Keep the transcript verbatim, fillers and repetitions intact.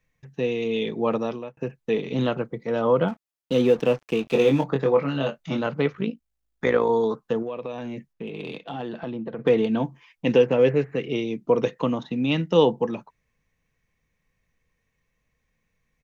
este, guardarlas este, en la refrigeradora y hay otras que creemos que se guardan en la, en la refri, pero se guardan este, al, a la intemperie, ¿no? Entonces a veces eh, por desconocimiento o por las